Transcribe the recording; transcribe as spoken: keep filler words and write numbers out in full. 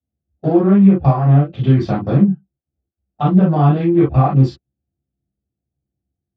ordering your partner to do something, undermining your partner's